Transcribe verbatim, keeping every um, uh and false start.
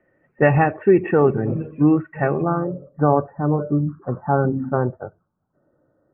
They had three children: Ruth Caroline, George Hamilton, and Helen Frances.